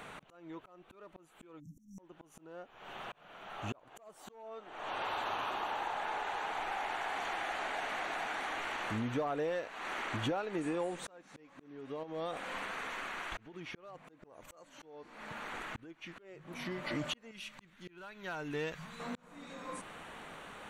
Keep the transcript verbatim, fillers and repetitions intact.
Gökhan Töre pas istiyor. Aldı pasını. Yaptı son. Mücadele gelmedi. Offside bekleniyordu ama bu dışarı attı. Klartason. Dakika yetmiş üç. İki değişiklik birden geldi.